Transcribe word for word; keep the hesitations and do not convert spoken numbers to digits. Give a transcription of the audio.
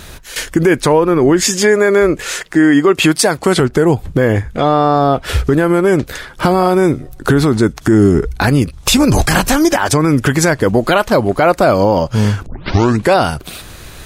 근데 저는 올 시즌에는 그 이걸 비웃지 않고요, 절대로. 네. 아, 왜냐면은 하나는 그래서 이제 그 아니 팀은 못 갈아탑니다. 저는 그렇게 생각해요. 못 갈아타요, 못 갈아타요. 음. 그러니까